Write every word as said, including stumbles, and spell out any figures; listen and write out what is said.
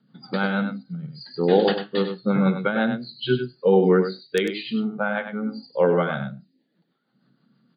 Advanced makes the old system advanced just over station wagons or vans.